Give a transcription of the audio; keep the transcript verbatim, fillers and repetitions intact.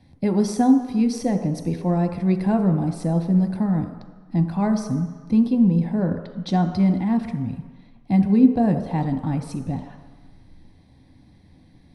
It was some few seconds before I could recover myself in the current, and Carson, thinking me hurt, jumped in after me, and we both had an icy bath.